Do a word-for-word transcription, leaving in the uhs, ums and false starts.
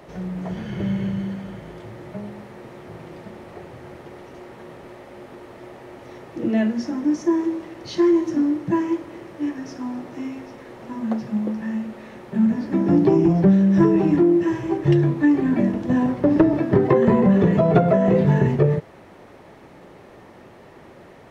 Never saw the sun shining so bright. Never saw things going so right. Notice when the days hurry on by. When you're in love, bye bye, bye bye.